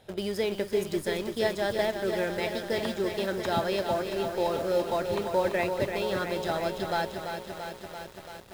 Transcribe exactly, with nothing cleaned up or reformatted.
User interface design किया जाता है प्रोग्रामेटिकली, जो कि हम जावा या Kotlin code Kotlin code right करते हैं। यहाँ पे जावा की बात